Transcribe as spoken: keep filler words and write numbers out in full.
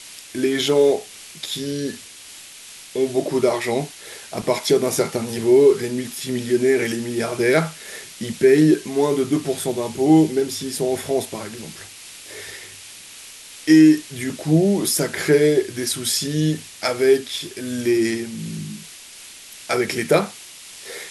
les gens qui ont beaucoup d'argent, à partir d'un certain niveau, les multimillionnaires et les milliardaires, ils payent moins de deux pour cent d'impôts, même s'ils sont en France par exemple. Et du coup, ça crée des soucis avec les, avec l'État,